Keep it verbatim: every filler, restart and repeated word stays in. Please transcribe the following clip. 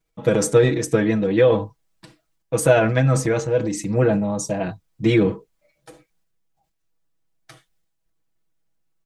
Pero estoy, estoy viendo yo. O sea, al menos si vas a ver, disimula, ¿no? O sea, digo,